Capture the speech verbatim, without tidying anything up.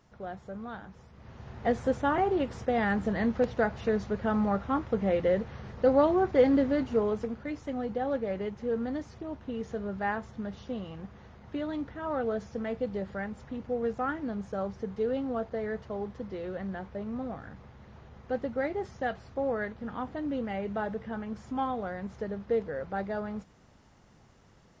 less and less. As society expands and infrastructures become more complicated, the role of the individual is increasingly delegated to a minuscule piece of a vast machine. Feeling powerless to make a difference, people resign themselves to doing what they are told to do and nothing more. But the greatest steps forward can often be made by becoming smaller instead of bigger, by going